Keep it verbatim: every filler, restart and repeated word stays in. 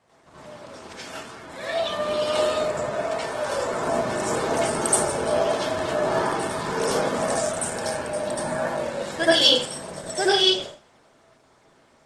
Cookie, cookie.